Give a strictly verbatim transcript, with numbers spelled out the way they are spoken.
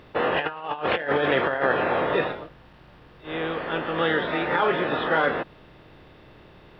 And I'll, I'll carry it with me forever. Yes. You unfamiliar seat. How would you describe